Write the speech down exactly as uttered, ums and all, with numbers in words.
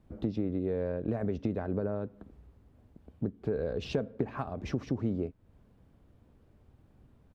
بتيجي لعبة جديدة على البلد الشاب بيلحقها بيشوف شو هي.